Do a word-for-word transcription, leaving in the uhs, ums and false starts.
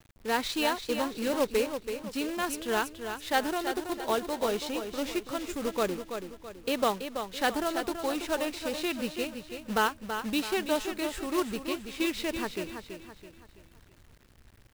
Russia এবং ইউরোপে জিমন্যাস্টরা সাধারণত খুব অল্প বয়সে প্রশিক্ষণ শুরু করে এবং সাধারণত কৈশোরের শেষের দিকে বা বিশের দশকের শুরুর দিকে শীর্ষে থাকে।